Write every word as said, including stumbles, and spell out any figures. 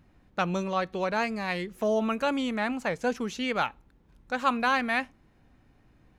แต่มึงลอยตัวได้ไงโฟมมันก็มีแม้มึงใส่เสื้อชูชีพอ่ะก็ทำได้ไหม